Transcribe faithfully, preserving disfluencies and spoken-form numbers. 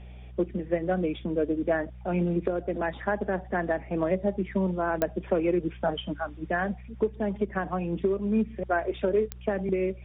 حکم زندان بهشون داده بودن. آقای نوری‌زاد به مشهد رفتن در حمایت از ایشون و البته سایر دوستانشون هم بودن. گفتن که تنها این جرم نیست و اشاره کردی به